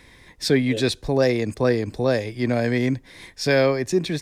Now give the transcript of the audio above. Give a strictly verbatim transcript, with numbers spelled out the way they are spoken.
So you yeah. just play and play and play, you know what I mean? So it's interesting.